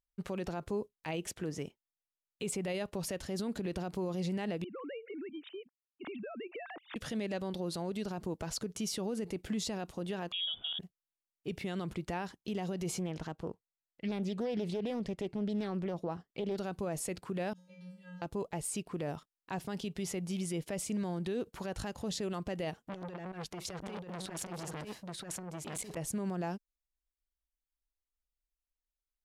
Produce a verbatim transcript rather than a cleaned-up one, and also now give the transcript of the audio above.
pour le drapeau a explosé. Et c'est d'ailleurs pour cette raison que le drapeau original a supprimé la bande rose en haut du drapeau parce que le tissu rose était plus cher à produire à Et puis un an plus tard, il a redessiné le drapeau. L'indigo et les violets ont été combinés en bleu roi, et le drapeau à sept couleurs est devenu un drapeau à six couleurs, afin qu'il puisse être divisé facilement en deux pour être accroché au lampadaire lors de la marche des fiertés de soixante-dix-neuf de soixante-dix. Et c'est à ce moment-là